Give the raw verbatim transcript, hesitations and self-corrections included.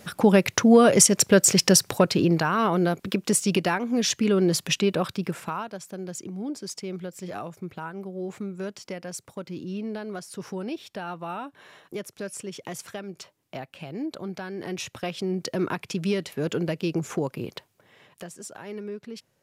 nach Korrektur ist jetzt plötzlich das Protein da und da gibt es die Gedankenspiele und es besteht auch die Gefahr, dass dann das Immunsystem plötzlich auf den Plan gerufen wird, der das Protein dann, was zuvor nicht da war, jetzt plötzlich als fremd erkennt und dann entsprechend ähm, aktiviert wird und dagegen vorgeht. Das ist eine Möglichkeit.